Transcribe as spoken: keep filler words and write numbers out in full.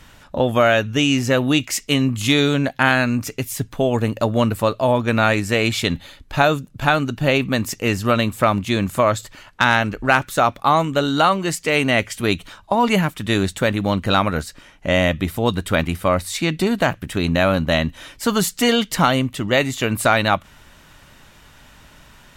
over these uh, weeks in June, and it's supporting a wonderful organisation. Pound, Pound the Pavements is running from June first and wraps up on the longest day next week. All you have to do is twenty-one kilometres uh, before the twenty-first. So you do that between now and then. So there's still time to register and sign up.